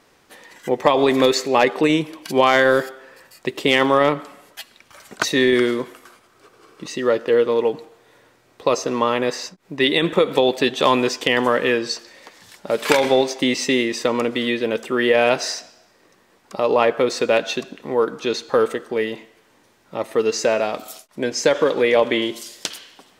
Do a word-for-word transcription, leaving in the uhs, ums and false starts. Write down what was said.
We'll probably most likely wire the camera to, you see right there the little plus and minus. The input voltage on this camera is uh, twelve volts D C, so I'm going to be using a three S uh, LiPo, so that should work just perfectly uh, for the setup. And then separately I'll be